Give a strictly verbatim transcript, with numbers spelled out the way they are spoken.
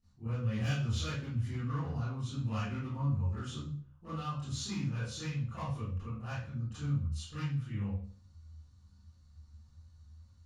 When they had the second funeral, I was invited among others and went out to see that same coffin put back in the tomb at Springfield.